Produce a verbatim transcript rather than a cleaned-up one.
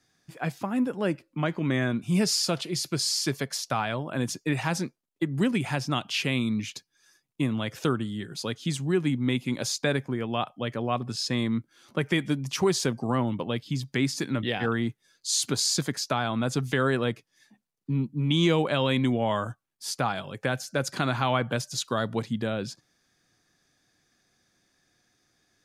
I find that like Michael Mann, he has such a specific style, and it's it hasn't it really has not changed in like thirty years. Like he's really making aesthetically a lot like a lot of the same, like they, the, the choices have grown, but like he's based it in a yeah. very specific style, and that's a very like neo L A noir style. Like that's that's kind of how I best describe what he does.